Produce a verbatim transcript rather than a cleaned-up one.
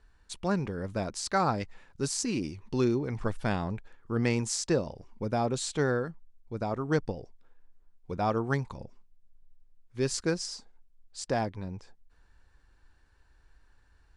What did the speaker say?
splendor of that sky, the sea, blue and profound, remains still, without a stir, without a ripple, without a wrinkle. Viscous, stagnant,